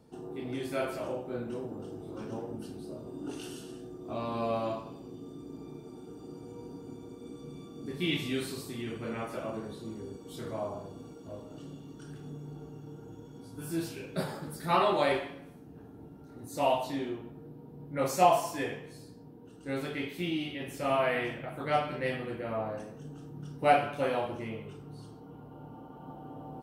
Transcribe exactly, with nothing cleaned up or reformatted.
You can use that to open doors, like open some stuff. Uh, the key is useless to you, but not to others who survive. Okay. So this is it's kind of like in Saw two, no Saw six. There's like a key inside. I forgot the name of the guy who had to play all the games.